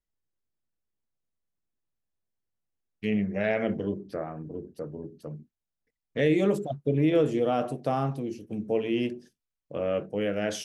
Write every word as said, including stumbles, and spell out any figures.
In inverno è brutta, brutta, brutta. E io l'ho fatto lì, ho girato tanto, ho vissuto un po' lì, eh, poi adesso